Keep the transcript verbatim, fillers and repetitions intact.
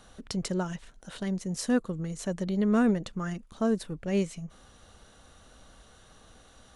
leapt into life. The flames encircled me so that in a moment my clothes were blazing.